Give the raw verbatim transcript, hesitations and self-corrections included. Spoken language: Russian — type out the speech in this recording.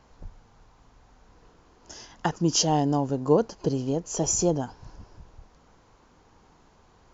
отмечаю новый год привет соседа